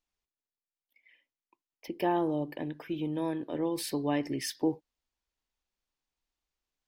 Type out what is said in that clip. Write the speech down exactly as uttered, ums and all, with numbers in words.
Tagalog and Cuyonon are also widely spoken.